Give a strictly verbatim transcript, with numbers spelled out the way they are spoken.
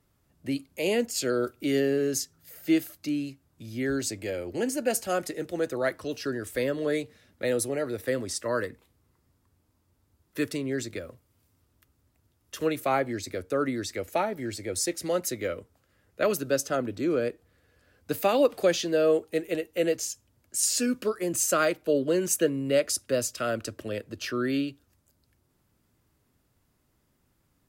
The answer is fifty years ago. When's the best time to implement the right culture in your family? Man, it was whenever the family started. fifteen years ago. twenty-five years ago, thirty years ago, five years ago, six months ago. That was the best time to do it. The follow-up question, though, and, and, and it's super insightful. When's the next best time to plant the tree?